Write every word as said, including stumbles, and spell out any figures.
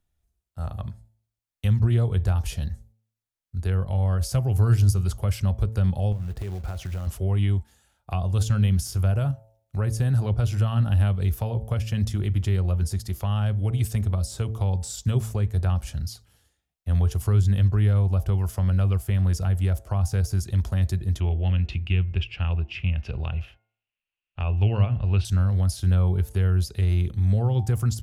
Um, embryo adoption. There are several versions of this question. I'll put them all on the table, Pastor John, for you. Uh, a listener named Sveta writes in, hello, Pastor John. I have a follow-up question to A B J eleven sixty-five. What do you think about so-called snowflake adoptions, in which a frozen embryo left over from another family's I V F process is implanted into a woman to give this child a chance at life? Uh, Laura, a listener, wants to know if there's a moral difference